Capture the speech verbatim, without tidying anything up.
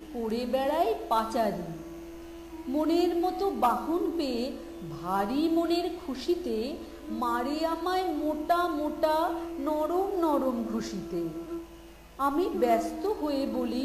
করে বেড়ায় পাচারি। মনের মতো বাহন পেয়ে ভারী মনের খুশিতে মারে আমায় মোটা মোটা নরম নরম ঘুষিতে। আমি ব্যস্ত হয়ে বলি,